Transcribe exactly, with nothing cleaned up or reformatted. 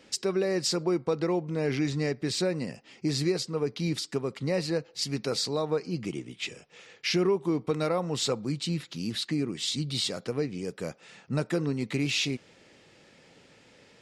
представляет собой подробное жизнеописание известного киевского князя Святослава Игоревича, широкую панораму событий в Киевской Руси X века, накануне крещения.